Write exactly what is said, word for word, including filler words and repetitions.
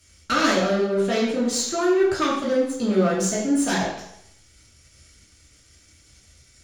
I only refrain from destroying your confidence in your own second sight.